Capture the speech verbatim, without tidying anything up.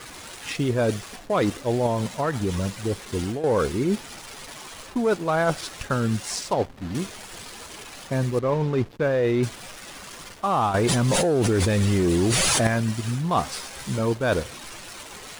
she had quite a long argument with the Lory, who at last turned sulky and would only say, "I am older than you and must know better."